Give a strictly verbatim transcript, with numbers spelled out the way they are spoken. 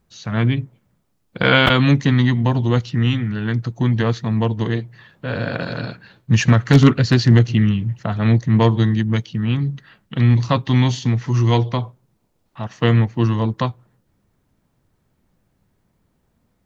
السنة دي. آه ممكن نجيب برضه باك يمين، لأن أنت كوندي أصلا برضه إيه، آه مش مركزه الأساسي باك يمين، فإحنا ممكن برضه نجيب باك يمين. إن خط النص مفهوش غلطة، حرفيا مفهوش غلطة.